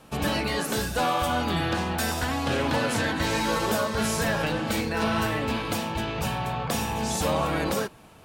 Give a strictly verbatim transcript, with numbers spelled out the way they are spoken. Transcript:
Big as the dawn, there was an eagle of the seventy-nine, soaring with